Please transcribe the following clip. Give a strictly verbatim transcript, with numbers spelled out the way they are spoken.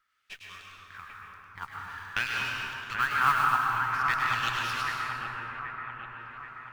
Drei Jahre